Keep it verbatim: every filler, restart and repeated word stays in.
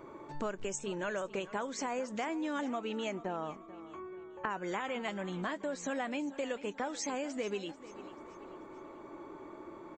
Porque si no lo que causa es daño al movimiento. Hablar en anonimato solamente lo que causa es debilitar.